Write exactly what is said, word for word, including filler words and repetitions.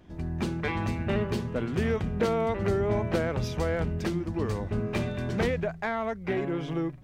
There lived a girl that I swear to the world made the alligators look